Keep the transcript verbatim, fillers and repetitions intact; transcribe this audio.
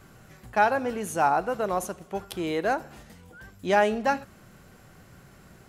caramelizada da nossa pipoqueira e ainda